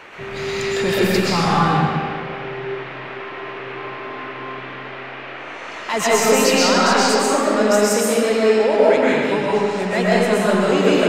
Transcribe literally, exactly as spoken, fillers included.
Perfect decline. As your feet rise, it's not the most seemingly boring people who make us unbelievable.